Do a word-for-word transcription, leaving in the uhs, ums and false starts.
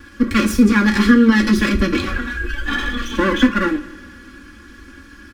التأكيد على أهم الإجراءات الدائرة. شكرا.